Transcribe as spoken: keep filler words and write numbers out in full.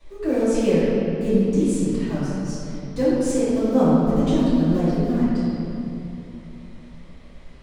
Girls here, in decent houses, don't sit alone with a gentleman late at night.